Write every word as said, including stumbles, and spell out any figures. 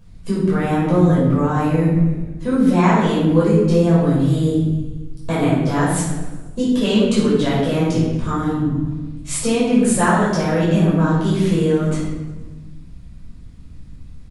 through bramble and briar, through valley and wooded dale went he, and at dusk he came to a gigantic pine, standing solitary in a rocky field.